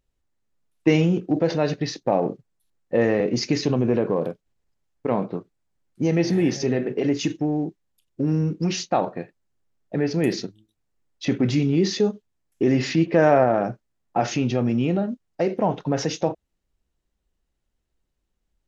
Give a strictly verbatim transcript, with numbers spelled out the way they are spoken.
Tem o personagem principal. É, esqueci o nome dele agora. Pronto. E é mesmo isso. Ele é, ele é tipo um, um stalker. É mesmo isso. Tipo, de início, ele fica afim de uma menina, aí pronto, começa a stalkear